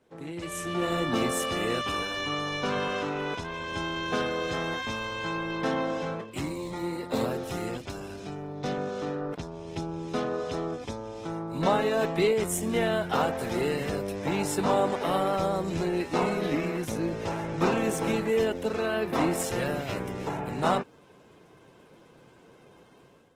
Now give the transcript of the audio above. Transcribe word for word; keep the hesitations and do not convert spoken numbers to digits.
Песня не спета и не одета. Моя песня — ответ письмам Анны и Лизы. Брызги ветра висят на